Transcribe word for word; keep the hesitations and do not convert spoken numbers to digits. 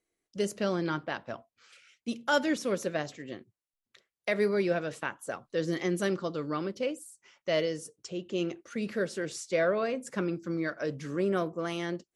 this pill and not that pill. The other source of estrogen, everywhere you have a fat cell, there's an enzyme called aromatase that is taking precursor steroids coming from your adrenal gland